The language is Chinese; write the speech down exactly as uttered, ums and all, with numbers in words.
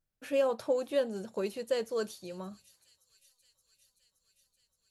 是要偷卷子回去再做题吗？